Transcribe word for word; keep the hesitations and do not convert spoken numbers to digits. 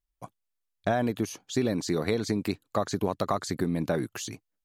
Äänitys Silensio Helsinki kaksituhattakaksikymmentäyksi.